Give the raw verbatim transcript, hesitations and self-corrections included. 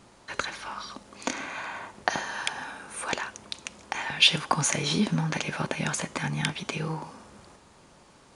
très très fort. Euh, voilà, euh, je vous conseille vivement d'aller voir d'ailleurs cette dernière vidéo